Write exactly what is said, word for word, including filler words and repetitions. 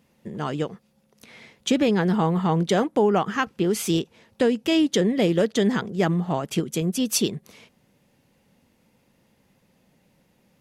內容。儲備銀行行長布洛克表示，對基準利率進行任何調整之前，